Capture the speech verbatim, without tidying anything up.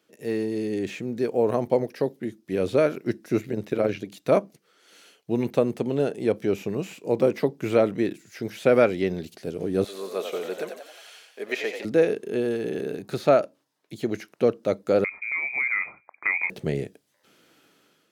Eee, şimdi Orhan Pamuk çok büyük bir yazar. üç yüz bin tirajlı kitap. Bunun tanıtımını yapıyorsunuz. O da çok güzel bir, çünkü sever yenilikleri. O yazıda da söyledim. E, bir şekilde e, kısa iki buçuk dört dakika etmeyi